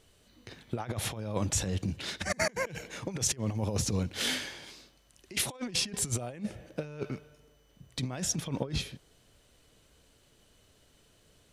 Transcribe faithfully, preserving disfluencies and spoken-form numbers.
Lagerfeuer und Zelten, um das Thema nochmal rauszuholen. Ich freue mich, hier zu sein. Die meisten von euch